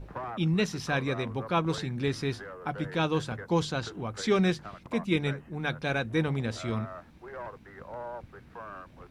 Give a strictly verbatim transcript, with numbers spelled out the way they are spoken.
innecesaria de vocablos ingleses aplicados a cosas o acciones que tienen una clara denominación